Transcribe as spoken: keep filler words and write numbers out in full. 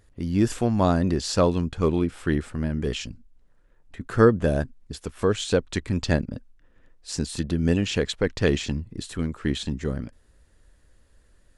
A youthful mind is seldom totally free from ambition. To curb that is the first step to contentment, since to diminish expectation is to increase enjoyment.